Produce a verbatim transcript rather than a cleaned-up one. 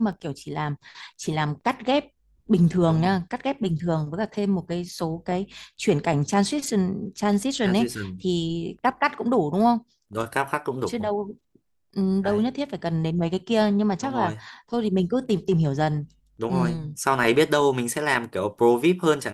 mà kiểu chỉ làm chỉ làm cắt ghép bình thường nha, cắt ghép bình thường với cả thêm một cái số cái chuyển cảnh transition transition ấy Transition. thì cắt cắt cũng đủ đúng không? Rồi cáp khắc cũng Chứ đủ. đâu ừ, đâu Đấy, nhất thiết phải cần đến mấy cái kia, nhưng mà đúng chắc là rồi. thôi thì mình cứ tìm tìm hiểu dần. Đúng Ừ. rồi. Sau này biết đâu mình sẽ làm kiểu pro vi ai pi hơn chẳng